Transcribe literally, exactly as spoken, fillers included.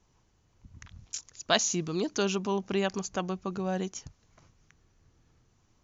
Спасибо, мне тоже было приятно с тобой поговорить.